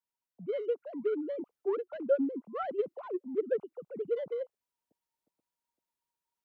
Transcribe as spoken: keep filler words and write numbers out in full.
ஒரு கண்டோன்மென்ட் வாரியத்தால் நிர்வகிக்கப்படுகிறது.